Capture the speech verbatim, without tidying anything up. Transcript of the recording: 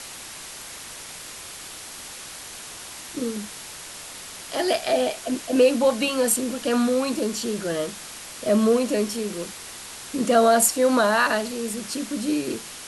Hum. Ela é, é meio bobinho, assim, porque é muito antigo, né? É muito antigo. Então, as filmagens, o tipo de,